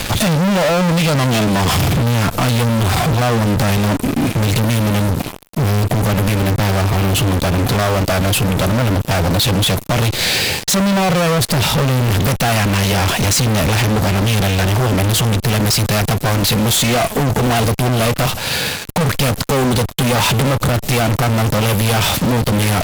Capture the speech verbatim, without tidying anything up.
Ei mulla ole ollut mikään ongelma. Minä aion lauantaina, miltä viimeinen kuukauden viimeinen päivä on sunnuntaina, mutta lauantaina ja sunnuntaina molemmat päivänä semmoisia pari seminaaria, josta olin vetäjänä ja, ja sinne lähden mukana mielelläni. Huomenna suunnittelemme sitä ja tapaan semmoisia ulkomailta tulleita korkeat koulutettuja demokratian kannalta olevia muutamia